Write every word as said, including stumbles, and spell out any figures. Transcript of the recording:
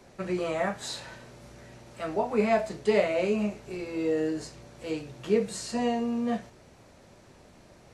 The amps, and what we have today is a Gibson